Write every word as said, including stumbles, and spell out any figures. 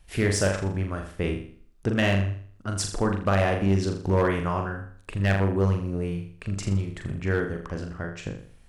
Fear such will be my fate. The man, unsupported by ideas of glory and honor, can never willingly continue to endure their present hardship.